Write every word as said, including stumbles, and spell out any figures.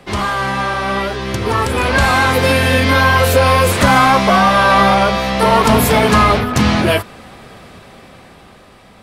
Los velinos escapan, todos se van.